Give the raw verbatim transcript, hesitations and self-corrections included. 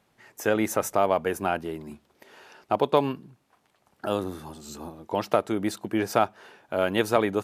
celý sa stáva beznádejný. A potom konštatujú biskupy, že sa nevzali do